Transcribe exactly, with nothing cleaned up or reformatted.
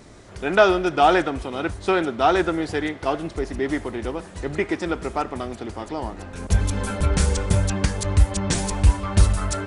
ரெண்டாவது வந்து தாலே தம் சொன்னாரு. ஸோ இந்த தாலே தம்மையும் சரி கவுச் அண்ட் ஸ்பைசி பேபி பொட்டேட்டோவை எப்படி கிச்சனில் ப்ரிப்பேர் பண்ணாங்கன்னு சொல்லி பார்க்கலாம் வாங்க.